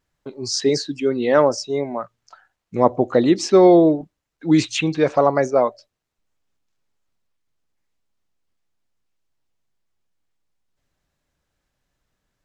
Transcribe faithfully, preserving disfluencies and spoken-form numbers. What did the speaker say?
um senso de união, assim, uma, no apocalipse, ou o instinto ia falar mais alto?